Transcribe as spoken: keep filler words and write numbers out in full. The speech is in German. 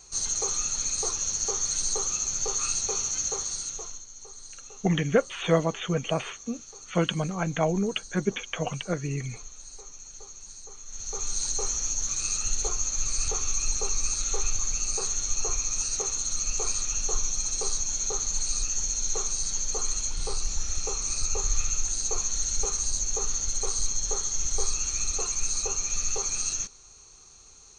Um den Webserver zu entlasten, sollte man einen Download per BitTorrent erwägen.